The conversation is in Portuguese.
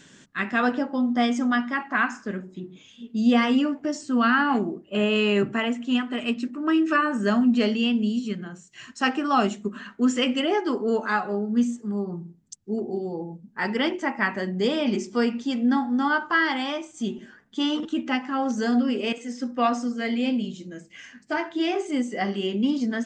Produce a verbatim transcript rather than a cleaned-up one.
Acaba que acontece uma catástrofe. E aí o pessoal é, parece que entra, é tipo uma invasão de alienígenas. Só que, lógico, o segredo, o, a, o, mis- o, o, o- a grande sacada deles foi que não, não aparece quem que está causando esses supostos alienígenas. Só que esses alienígenas